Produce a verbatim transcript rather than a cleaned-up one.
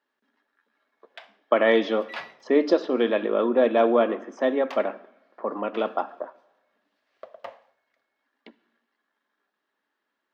Para ello, se echa sobre la levadura el agua necesaria para formar la pasta.